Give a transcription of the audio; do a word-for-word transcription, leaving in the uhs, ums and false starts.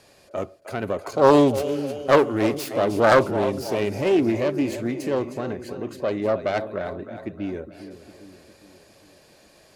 a kind of a cold outreach by Walgreens saying, hey, we have these retail clinics. It looks by your background that you could be a